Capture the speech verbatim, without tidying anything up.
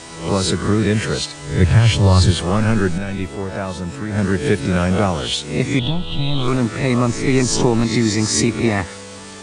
plus accrued interest. The cash loss is one hundred ninety-four thousand three hundred fifty-nine dollars. If you don't plan on and pay monthly installment using C P F,